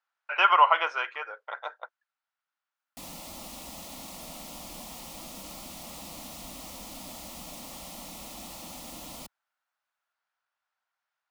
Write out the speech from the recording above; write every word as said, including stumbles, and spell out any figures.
اعتبره حاجة زي كده.